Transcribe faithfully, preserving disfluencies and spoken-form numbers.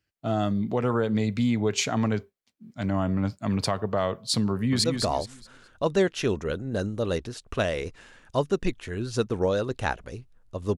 um, whatever it may be, which I'm going to, I know I'm going to, I'm going to talk about some reviews. Of golf, of their children and the latest play, of the pictures at the Royal Academy, of the